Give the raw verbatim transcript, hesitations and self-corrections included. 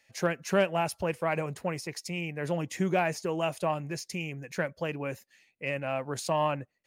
Trent Trent last played for Idaho in twenty sixteen. There's only two guys still left on this team that Trent played with, in uh, Rasan